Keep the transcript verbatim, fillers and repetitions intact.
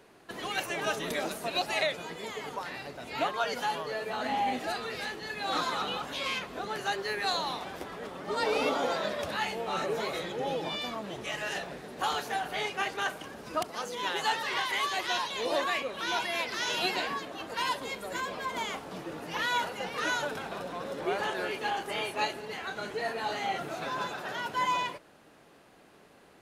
残りさんじゅうびょうです。残りさんじゅうびょう。はい、パンチ。いける。倒したらせんえん返します。膝ついたらせんえん返します。はい、すいません。膝ついたらせんえん返すんで、あとじゅうびょうです。